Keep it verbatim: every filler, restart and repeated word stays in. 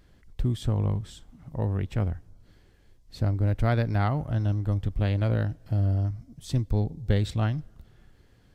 two solos over each other. So I'm going to try that now, and I'm going to play another uh, simple bass line.